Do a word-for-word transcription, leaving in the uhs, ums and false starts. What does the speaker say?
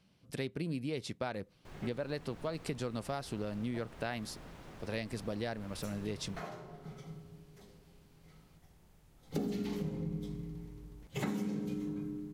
tra i primi dieci, pare di aver letto qualche giorno fa sulla New York Times, potrei anche sbagliarmi, ma sono i decimi.